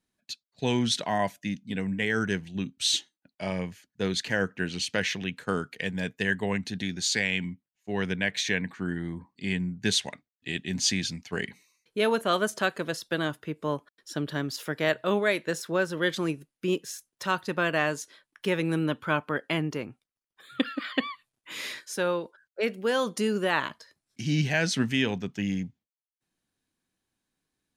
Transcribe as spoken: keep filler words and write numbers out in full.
closed off the, you know, narrative loops of those characters, especially Kirk, and that they're going to do the same for the Next Gen crew in this one, in, in season three. Yeah, with all this talk of a spinoff, people sometimes forget, oh, right, this was originally be- talked about as giving them the proper ending. So it will do that. He has revealed that the